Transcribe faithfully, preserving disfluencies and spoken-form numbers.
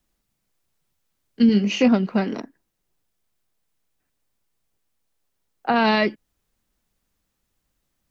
嗯，是很困难。呃，